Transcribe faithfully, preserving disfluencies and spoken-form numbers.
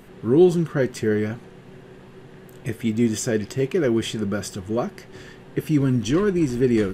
Rules and criteria. If you do decide to take it, I wish you the best of luck. If you enjoy these videos,